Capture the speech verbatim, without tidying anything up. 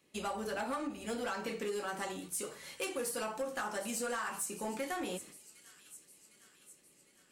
ha avuto da bambino durante il periodo natalizio, e questo l'ha portato ad isolarsi completamente